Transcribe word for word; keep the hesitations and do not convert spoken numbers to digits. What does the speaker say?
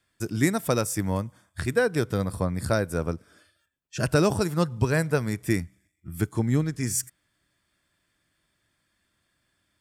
לי נפל הסימון, חידד לי יותר נכון, אני חי את זה, אבל שאתה לא יכול לבנות ברנד אמיתי, וקומיוניטיז